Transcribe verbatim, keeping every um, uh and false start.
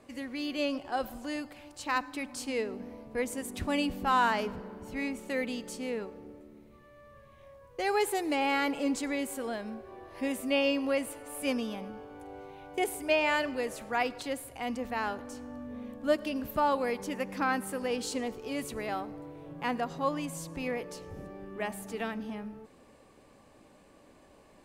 The reading of Luke chapter two, verses twenty-five through thirty-two. There was a man in Jerusalem whose name was Simeon. This man was righteous and devout, looking forward to the consolation of Israel, and the Holy Spirit rested on him.